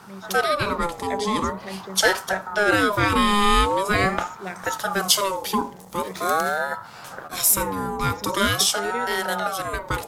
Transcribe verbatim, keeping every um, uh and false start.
Perché faccio il più perché essendo un gatto che esce era lì che mi porta